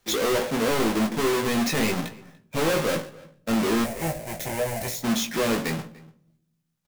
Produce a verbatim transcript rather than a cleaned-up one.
are often old and poorly maintained, however, and are important to long-distance driving.